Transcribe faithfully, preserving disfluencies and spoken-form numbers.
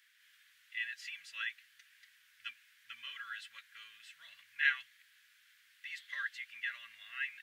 And it seems like the, the motor is what goes wrong. Now, these parts you can get online,